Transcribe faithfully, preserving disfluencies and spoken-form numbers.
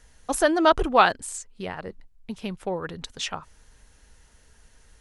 I'll send them up at once, he added, and came forward into the shop.